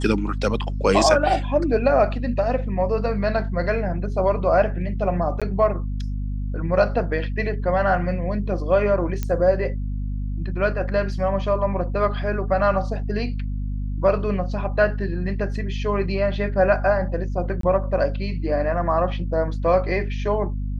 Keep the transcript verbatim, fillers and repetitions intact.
كده مرتباتكم اه كويسه؟ لا الحمد لله، اكيد انت عارف الموضوع ده بما انك في مجال الهندسه برضو، عارف ان انت لما هتكبر المرتب بيختلف كمان عن من وانت صغير ولسه بادئ. انت دلوقتي هتلاقي بسم الله ما شاء الله مرتبك حلو، فانا نصيحتي ليك برضو النصيحه بتاعت اللي انت تسيب الشغل دي، انا شايفها لا، انت لسه هتكبر اكتر اكيد. يعني انا ما اعرفش انت مستواك ايه في الشغل،